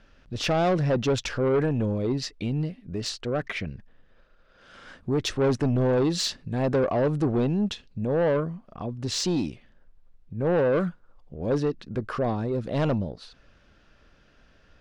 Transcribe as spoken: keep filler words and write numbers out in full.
The child had just heard a noise in this direction, which was the noise neither of the wind nor of the sea, nor was it the cry of animals.